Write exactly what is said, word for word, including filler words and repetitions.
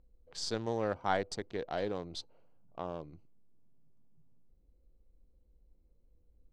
similar high ticket items, um,